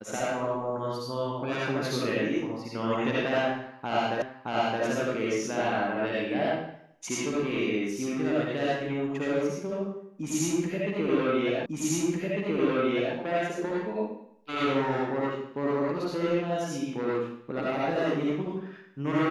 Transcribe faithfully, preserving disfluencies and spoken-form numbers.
no, no, no juega con el surrealismo, sino intenta adaptar, adaptarse a lo que es la, la realidad. Siento que sí, últimamente ha tenido mucho éxito, y sí, fíjate que lo llega, y sí, fíjate que lo llega a jugar hace poco, pero por, por otros temas y por, por la falta de tiempo, no,